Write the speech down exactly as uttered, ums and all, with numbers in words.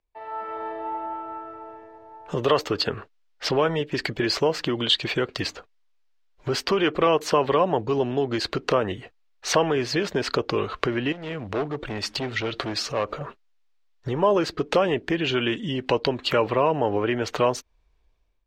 Здравствуйте, с вами епископ Переславский, Угличский феоктист. В истории про отца Авраама было много испытаний, самое известное из которых – повеление Бога принести в жертву Исаака. Немало испытаний пережили и потомки Авраама во время странствия